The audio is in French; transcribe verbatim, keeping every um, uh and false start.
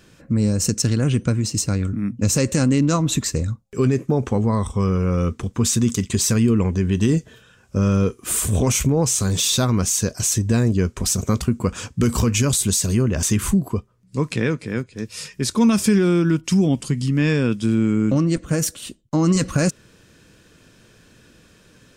Mais euh, cette série-là, j'ai pas vu ces sérioles. Mm. Ça a été un énorme succès. Hein. Honnêtement, pour avoir, euh, pour posséder quelques sérioles en D V D, euh, franchement, c'est un charme assez, assez dingue pour certains trucs, quoi. Buck Rogers, le sériole est assez fou, quoi. Ok, ok, ok. Est-ce qu'on a fait le, le tour, entre guillemets, de... On y est presque. On y est presque.